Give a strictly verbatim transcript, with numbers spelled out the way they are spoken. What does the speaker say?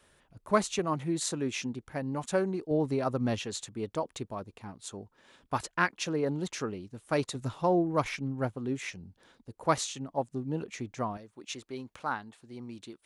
a question on whose solution depend not only all the other measures to be adopted by the Council, but actually and literally the fate of the whole Russian Revolution, the question of the military drive which is being planned for the immediate